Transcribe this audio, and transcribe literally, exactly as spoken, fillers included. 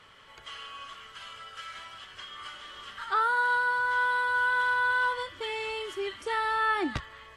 All the things we've done,